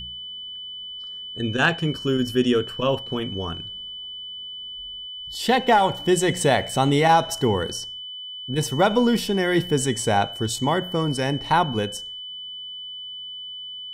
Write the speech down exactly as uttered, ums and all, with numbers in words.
And that concludes video twelve point one. Check out PhysicsX on the app stores. This revolutionary physics app for smartphones and tablets